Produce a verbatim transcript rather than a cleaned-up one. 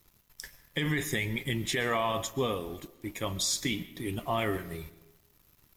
Everything in Gerard's world becomes steeped in irony.